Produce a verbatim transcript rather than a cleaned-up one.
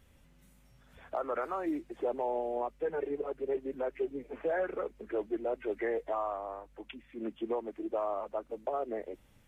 Allora, noi siamo appena arrivati nel villaggio di Serra, che è un villaggio che è a pochissimi chilometri da, da Cabane,